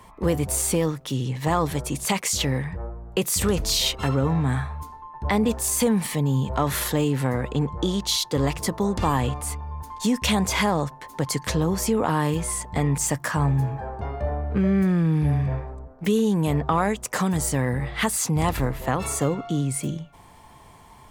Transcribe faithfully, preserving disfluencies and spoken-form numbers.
with its silky, velvety texture, its rich aroma, and its symphony of flavor in each delectable bite, you can't help but to close your eyes and succumb. Mmm. Being an art connoisseur has never felt so easy.